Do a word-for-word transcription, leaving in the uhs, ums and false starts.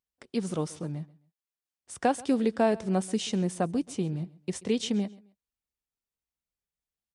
и взрослыми. Сказки увлекают в насыщенной событиями и встречами